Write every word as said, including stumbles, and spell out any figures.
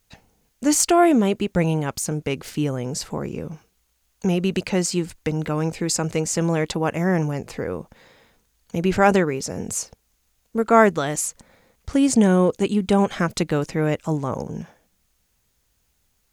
This story might be bringing up some big feelings for you. Maybe because you've been going through something similar to what Aaron went through. Maybe for other reasons. Regardless, please know that you don't have to go through it alone.